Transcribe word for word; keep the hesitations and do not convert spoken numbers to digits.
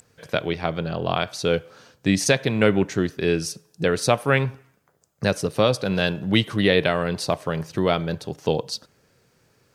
that we have in our life. So the second noble truth is there is suffering. That's the first. And then we create our own suffering through our mental thoughts.